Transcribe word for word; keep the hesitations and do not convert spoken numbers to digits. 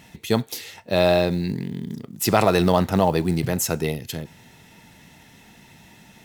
ehm, si parla del novantanove, quindi pensate, cioè